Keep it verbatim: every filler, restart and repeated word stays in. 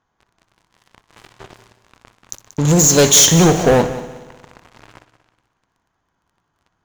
Вызвать шлюху.